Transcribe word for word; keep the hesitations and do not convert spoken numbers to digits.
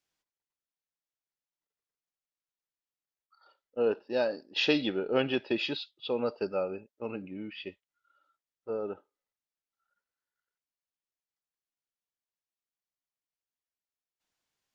Evet, yani şey gibi önce teşhis sonra tedavi. Onun gibi bir şey. Doğru.